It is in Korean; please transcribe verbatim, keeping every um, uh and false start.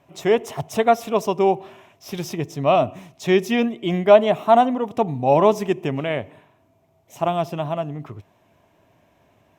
죄 자체가 싫어서도 싫으시겠지만 죄 지은 인간이 하나님으로부터 멀어지기 때문에 사랑하시는 하나님은 그것